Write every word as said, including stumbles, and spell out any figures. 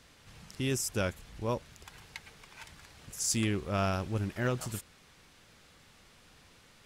He is stuck. Well, let's see uh, what an arrow to the